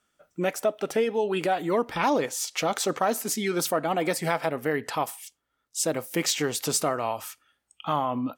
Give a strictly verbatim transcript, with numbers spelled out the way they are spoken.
Next up the table, we got your Palace. Chuck, surprised to see you this far down. I guess you have had a very tough set of fixtures to start off. Um,